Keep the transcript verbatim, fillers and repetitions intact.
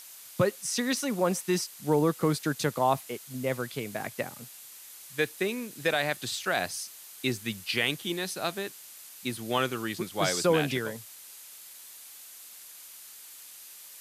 But seriously, once this roller coaster took off, it never came back down. The thing that I have to stress is the jankiness of it is one of the reasons why it was so magical. Endearing.